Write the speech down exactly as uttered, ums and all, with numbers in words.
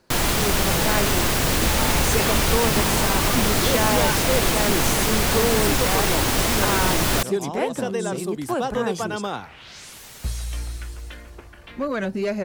Все готовятся, отмечают, встречаются с семьей, да? А для тебя это не твой праздник. Muy buenos días.